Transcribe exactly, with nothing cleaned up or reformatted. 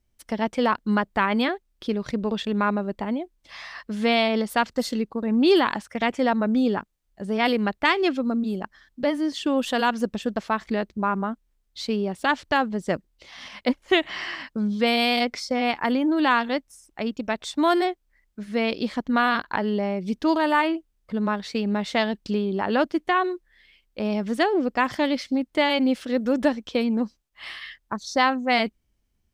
קראתי לה מתניה, כאילו חיבור של מאמה וטניה, ולסבתא שלי קוראים מילה, אז קראתי לה ממילה. אז היה לי מתניה וממילה. באיזשהו שלב זה פשוט הפך להיות מאמה, שהיא הסבתא, וזהו. וכשעלינו לארץ, הייתי בת שמונה, והיא חתמה על ויתור עליי, כלומר שהיא מאשרת לי לעלות איתם, וזהו, וככה רשמית נפרדו דרכנו. עכשיו,